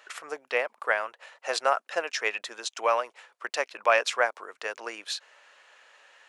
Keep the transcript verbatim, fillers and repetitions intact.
from the damp ground has not penetrated to this dwelling, protected by its wrapper of dead leaves.